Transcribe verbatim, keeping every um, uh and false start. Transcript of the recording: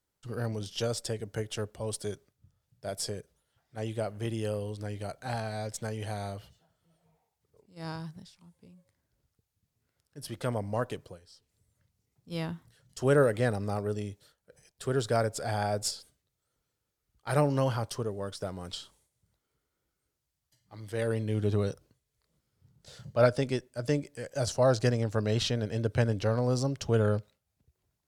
Instagram was just take a picture, post it, that's it. Now you got videos, now you got ads, now you have... Yeah, the shopping. It's become a marketplace. Yeah. Twitter, again, I'm not really... Twitter's got its ads. I don't know how Twitter works that much. I'm very new to it. But I think it. I think as far as getting information and independent journalism, Twitter